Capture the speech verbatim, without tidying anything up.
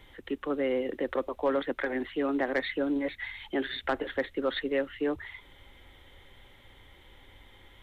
ese tipo de, de protocolos de prevención de agresiones en los espacios festivos y de ocio.